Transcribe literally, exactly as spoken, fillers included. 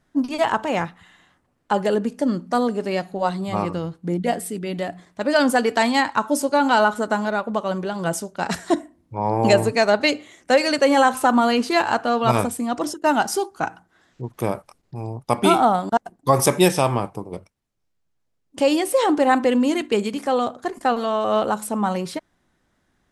dia apa ya, agak lebih kental gitu ya kuahnya gitu. Ah, Beda sih beda. Tapi kalau misal ditanya aku suka nggak laksa Tangerang, aku bakalan bilang nggak suka. Nggak oh, suka. Tapi tapi kalau ditanya laksa Malaysia atau laksa ah, Singapura suka nggak? Suka. buka. Oh, tapi Heeh, nggak. konsepnya sama tuh enggak? Kayaknya sih hampir-hampir mirip ya. Jadi kalau kan kalau laksa Malaysia